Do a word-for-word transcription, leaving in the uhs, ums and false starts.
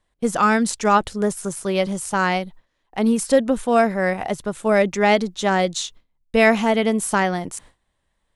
His arms dropped listlessly at his side, and he stood before her as before a dread judge, bareheaded and silent.